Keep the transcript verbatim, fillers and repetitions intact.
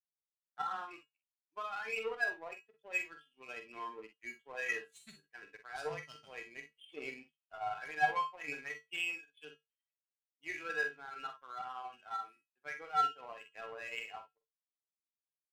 Um, well, I mean, what I like to play versus what I normally do play is, is kind of different. I like to play mixed games. Uh, I mean, I love playing the mixed games. It's just usually there's not enough around. Um, if I go down to like L A, I'll